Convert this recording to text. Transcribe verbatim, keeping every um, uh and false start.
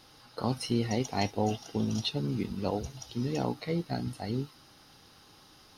嗰次喺大埔半春園路見到有雞蛋仔